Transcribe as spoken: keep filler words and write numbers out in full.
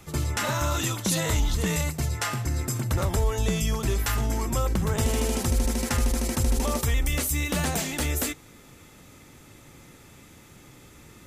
Now you've changed it. Now only you they fool my brain. My baby, see like